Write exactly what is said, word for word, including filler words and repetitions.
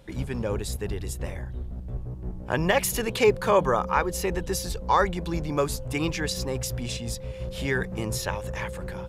even notice that it is there. Uh, next to the Cape Cobra, I would say that this is arguably the most dangerous snake species here in South Africa.